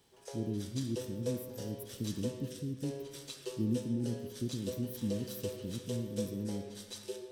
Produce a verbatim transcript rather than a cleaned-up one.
wurde hier zunächst als Präsident bestätigt, wenige Monate später am fünften März verstarb er an seiner